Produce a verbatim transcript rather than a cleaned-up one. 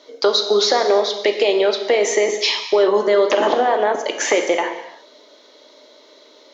Estos gusanos, pequeños peces, huevos de otras ranas, etcétera.